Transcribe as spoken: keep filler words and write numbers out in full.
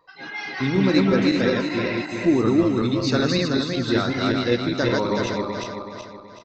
I numeri per i Verdi furono inizialmente studiati da Pitagora.